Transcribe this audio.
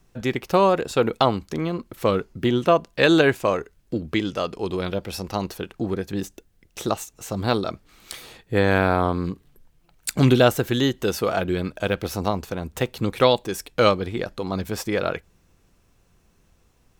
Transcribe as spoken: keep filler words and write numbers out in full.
Direktör så är du antingen för bildad eller för obildad och då en representant för ett orättvist klassamhälle. Eh, om du läser för lite så är du en representant för en teknokratisk överhet och manifesterar